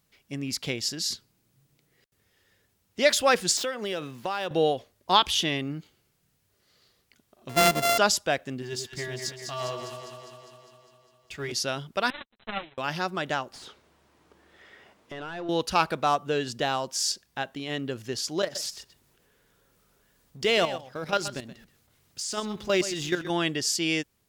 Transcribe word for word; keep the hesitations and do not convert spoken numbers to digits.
in these cases. The ex-wife is certainly a viable option, a viable suspect in the disappearance of Teresa, but I have to tell you, I have my doubts. And I will talk about those doubts at the end of this list. Dale, her husband. Some places you're going to see